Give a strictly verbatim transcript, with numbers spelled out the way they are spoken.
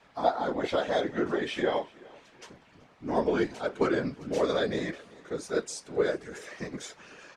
I, I wish I had a good ratio. Normally I put in more than I need because that's the way I do things.